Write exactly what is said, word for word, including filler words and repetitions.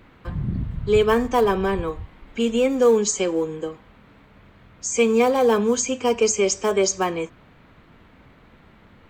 Levanta la mano, pidiendo un segundo. Señala la música que se está desvaneciendo.